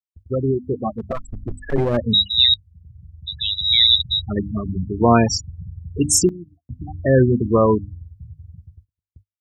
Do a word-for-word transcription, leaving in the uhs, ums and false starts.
whether it's at like the Battle of Korea in Alexander Darius, it seems that area of the world